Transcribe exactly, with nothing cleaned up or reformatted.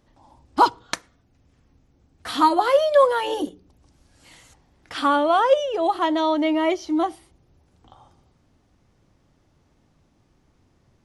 あ、かわいいのがいい。かわいいお花お願いします。